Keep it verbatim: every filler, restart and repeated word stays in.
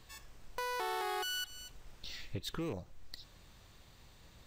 It's cool.